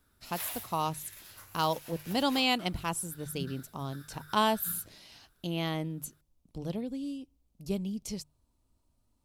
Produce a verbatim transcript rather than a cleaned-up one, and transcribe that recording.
cuts the costs out with the middleman and passes the savings on to us. And literally, you need to